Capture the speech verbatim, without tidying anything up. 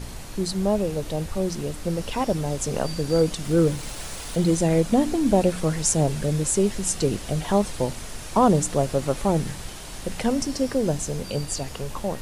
whose mother looked on poesy as the macadamizing of the road to ruin, and desired nothing better for her son than the safe estate and healthful, honest life of a farmer, had come to take a lesson in stacking corn.